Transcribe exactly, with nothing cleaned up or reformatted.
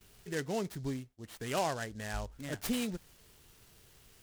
they're going to be, which they are right now, yeah. a team with